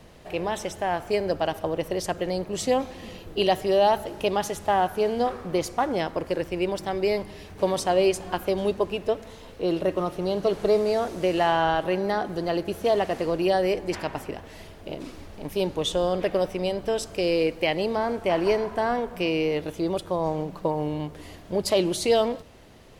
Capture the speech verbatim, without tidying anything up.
que más está haciendo para favorecer esa plena inclusión y la ciudad que más está haciendo de España, porque recibimos también, como sabéis, hace muy poquito el reconocimiento, el premio de la reina doña Leticia en la categoría de discapacidad. Eh, en fin, pues son reconocimientos que te animan, te alientan, que recibimos con, con mucha ilusión.